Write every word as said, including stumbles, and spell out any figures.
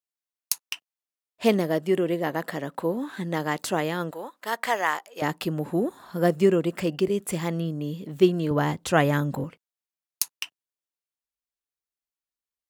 Hena gathiũrũrĩ ga gakarakũ na ga triangle. Ga kara ya kĩmuhu, gathiũrũrĩ kaingĩrĩte hanini thĩinĩ wa triangle.